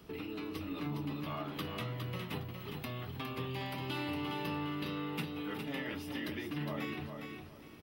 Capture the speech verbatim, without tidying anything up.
The hills and the boulevard. Her parents threw a big party.